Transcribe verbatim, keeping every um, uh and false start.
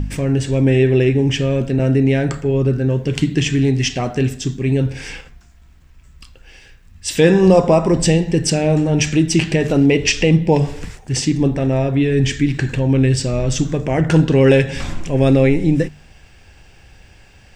Es war meine Überlegung schon, den Andi Njankpo oder den Ottokar Kitaschwili in die Startelf zu bringen. Es fehlen noch ein paar Prozent jetzt an, an Spritzigkeit, an Matchtempo. Das sieht man dann auch, wie er ins Spiel gekommen ist. Eine super Ballkontrolle, aber noch in der